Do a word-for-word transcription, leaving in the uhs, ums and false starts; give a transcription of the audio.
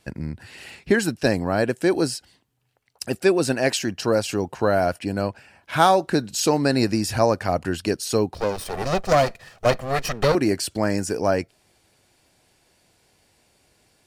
And here's the thing, right? If it was, if it was an extraterrestrial craft, you know, how could so many of these helicopters get so close? It looked like, like Richard Doty explains it, like